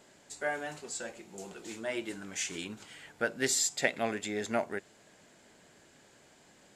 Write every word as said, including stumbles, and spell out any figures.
Experimental circuit board that we made in the machine, but this technology is not really